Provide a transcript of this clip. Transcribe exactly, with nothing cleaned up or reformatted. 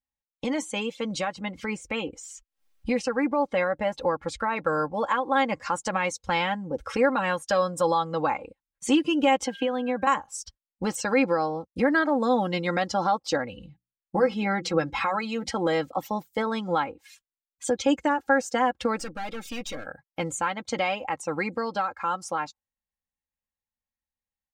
in a safe and judgment-free space. Your Cerebral therapist or prescriber will outline a customized plan with clear milestones along the way, so you can get to feeling your best. With Cerebral, you're not alone in your mental health journey. We're here to empower you to live a fulfilling life. So take that first step towards a brighter future and sign up today at Cerebral dot com slash